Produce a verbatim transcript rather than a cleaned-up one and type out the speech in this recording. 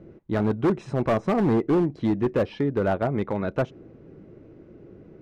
Il y en a deux qui sont ensemble et une qui est détachée de la rame et qu'on attache.